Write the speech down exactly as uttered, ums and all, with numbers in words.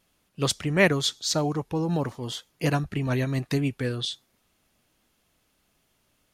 Los primeros sauropodomorfos eran primariamente bípedos.